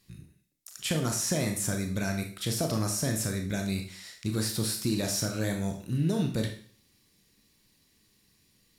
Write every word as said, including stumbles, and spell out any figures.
c'è un'assenza di brani, c'è stata un'assenza di brani di questo stile a Sanremo, non per